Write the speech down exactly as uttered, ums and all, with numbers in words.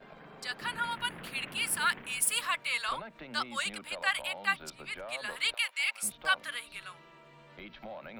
जखन हम अपन खिड़की सँ एसी हटेलहुँ तऽ ओइक भीतर एकटा जीवित गिलहरी के देख स्तब्ध रहि गेलहुँ।